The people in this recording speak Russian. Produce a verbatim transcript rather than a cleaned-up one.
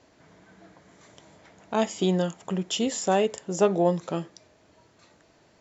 афина включи сайт загонка